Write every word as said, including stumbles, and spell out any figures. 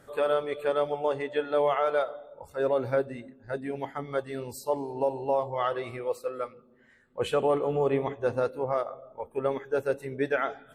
كلام كلام الله جل وعلا، وخير الهدي هدي محمد صلى الله عليه وسلم، وشر الأمور محدثاتها، وكل محدثة بدعة،